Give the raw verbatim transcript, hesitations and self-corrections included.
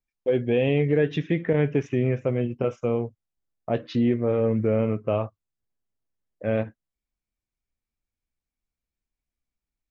Foi bem gratificante, assim, essa meditação ativa, andando e tal. É,